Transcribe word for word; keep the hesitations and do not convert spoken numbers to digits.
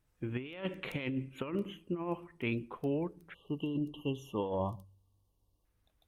Wer kennt sonst noch den Code für den Tresor?